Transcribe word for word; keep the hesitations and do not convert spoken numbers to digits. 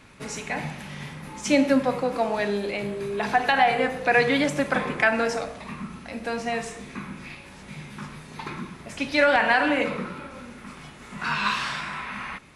Física. Siente un poco como el, el, la falta de aire, pero yo ya estoy practicando eso. Entonces, es que quiero ganarle. Ah.